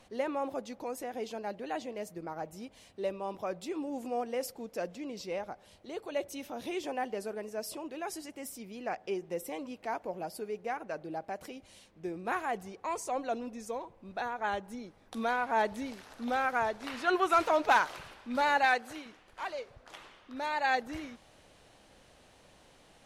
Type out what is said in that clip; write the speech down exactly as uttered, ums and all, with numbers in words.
Les membres du Conseil régional de la jeunesse de Maradi, les membres du mouvement Les Scouts du Niger, les collectifs régionaux des organisations de la société civile et des syndicats pour la sauvegarde de la patrie de Maradi. Ensemble, nous disons Maradi, Maradi, Maradi. Je ne vous entends pas. Maradi. Allez, Maradi.